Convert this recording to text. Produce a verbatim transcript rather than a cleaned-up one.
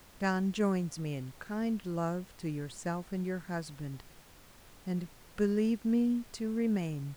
Don joins me in kind love to yourself and your husband, and believe me to remain